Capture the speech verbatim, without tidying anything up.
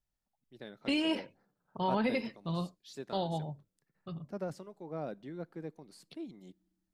みたいな感じでええああ、ったりとかもし、ええあしてたんですよ。あ、ああ、ただその子が留学で今度スペインに